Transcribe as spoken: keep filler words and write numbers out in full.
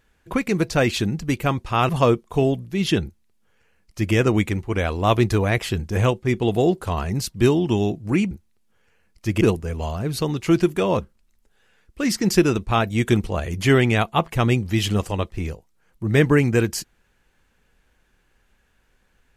A quick invitation to become part of Hope called Vision. Together we can put our love into action to help people of all kinds build or rebuild to build their lives on the truth of God. Please consider the part you can play during our upcoming Vision-a-thon appeal, remembering that it's